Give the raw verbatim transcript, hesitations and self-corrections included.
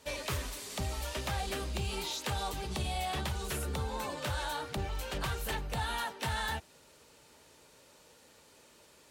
Полюби, чтоб не уснула от заката.